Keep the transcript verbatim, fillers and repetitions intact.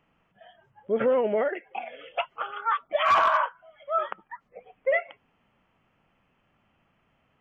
What's wrong, Mark?